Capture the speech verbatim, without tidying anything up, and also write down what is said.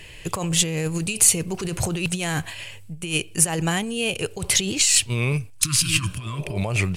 Comme je vous dis, c'est beaucoup de produits qui viennent des Allemagnes et Autriche. Mmh. Ça, c'est surprenant pour moi. Je,